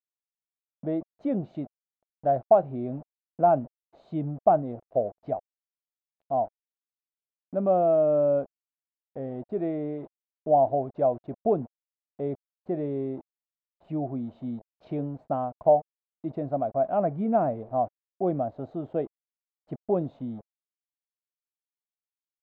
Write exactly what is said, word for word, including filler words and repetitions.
要正式来发行咱新版的护照。哦，那么诶，这个换护照一本诶，这个收费是千三块，一千三百块。啊，那囡仔的哈，未满十四岁，一本是